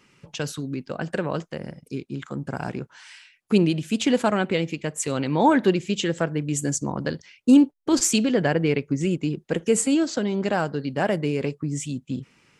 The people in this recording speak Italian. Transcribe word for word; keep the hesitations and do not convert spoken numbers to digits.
subito, altre volte il, il contrario. Quindi difficile fare una pianificazione, molto difficile fare dei business model, impossibile dare dei requisiti, perché se io sono in grado di dare dei requisiti